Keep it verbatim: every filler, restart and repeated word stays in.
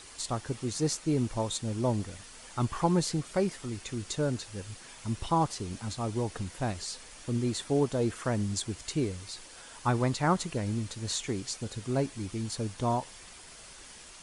I could resist the impulse no longer, and promising faithfully to return to them, and parting, as I will confess, from these four-day friends with tears, I went out again into the streets that had lately been so dark